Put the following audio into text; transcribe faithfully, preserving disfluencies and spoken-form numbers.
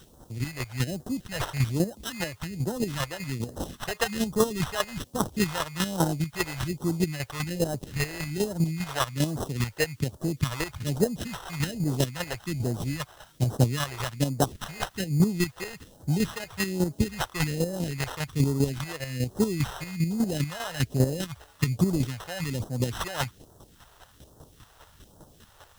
vivent durant toute la saison à monter dans les jardins des Vosges. Cette année encore, le service Parc et Jardin a invité les écoliers mâconnais à créer leur mini-jardin sur le thème porté par le treizième festival des jardins de la Côte d'Azur, à savoir les jardins d'artistes, nouveautés, les centres périscolaires et les centres de loisirs ont aussi mis la main à la terre, comme tous les enfants de la Fondation